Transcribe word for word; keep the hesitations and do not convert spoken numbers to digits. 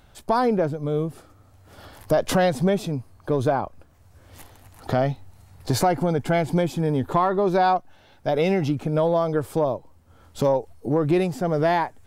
spine doesn't move, that transmission goes out, okay? Just like when the transmission in your car goes out, that energy can no longer flow. So we're getting some of that